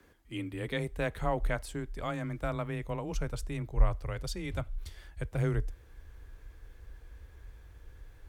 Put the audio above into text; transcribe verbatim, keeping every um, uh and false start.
Indie-kehittäjä Cowcat syytti aiemmin tällä viikolla useita Steam-kuraattoreita siitä, että he yrittävät